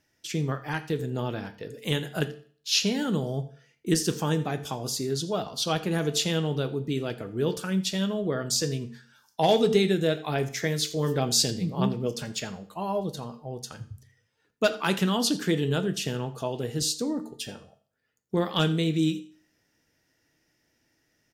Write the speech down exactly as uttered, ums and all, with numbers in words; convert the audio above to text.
stream are active and not active. And a channel is defined by policy as well. So I could have a channel that would be like a real-time channel where I'm sending all the data that I've transformed, I'm sending mm-hmm. on the real-time channel all the time, all the time. But I can also create another channel called a historical channel where I'm maybe